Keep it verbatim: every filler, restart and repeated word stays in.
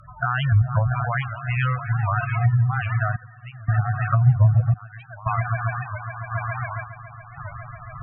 Time was quite clear in my mind that things had become